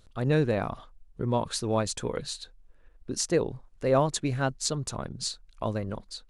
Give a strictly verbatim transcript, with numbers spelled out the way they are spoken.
"I know they are," remarks the wise tourist, "but still, they are to be had sometimes, are they not?"